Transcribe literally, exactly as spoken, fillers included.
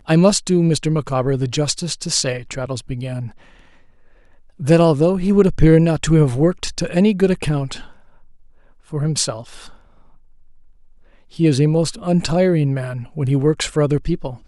"I must do Mister Micawber the justice to say," Traddles began, "that although he would appear not to have worked to any good account for himself, he is a most untiring man when he works for other people.